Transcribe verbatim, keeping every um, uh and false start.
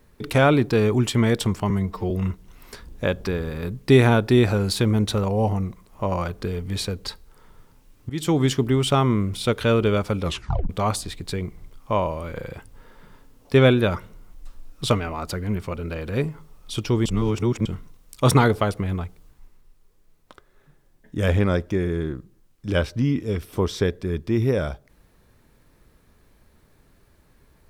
Et kærligt uh, ultimatum fra min kone, at uh, det her, det havde simpelthen taget overhånd, og at uh, hvis at vi to vi skulle blive sammen, så krævede det i hvert fald der drastiske ting, og uh, det valgte jeg, som jeg er meget taknemmelig for den dag i dag. Så tog vi noget snusende og snakkede faktisk med Henrik. Ja, Henrik, øh, lad os lige øh, få sat øh, det her